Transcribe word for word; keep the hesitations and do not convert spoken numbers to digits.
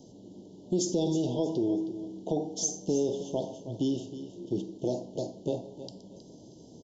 Please tell me how to cook stir fried beef with black pepper.